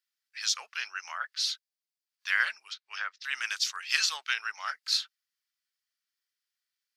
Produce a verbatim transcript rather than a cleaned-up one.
his opening remarks. Darren will have three minutes for his opening remarks.